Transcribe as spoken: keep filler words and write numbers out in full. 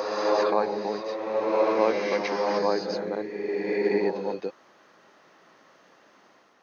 Sky Point, five hundred tribesmen appeared on the